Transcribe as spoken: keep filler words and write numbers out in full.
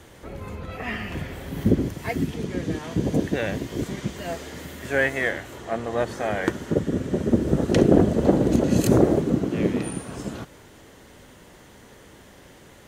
I can figure it out. Okay. So, he's right here on the left side. There he is.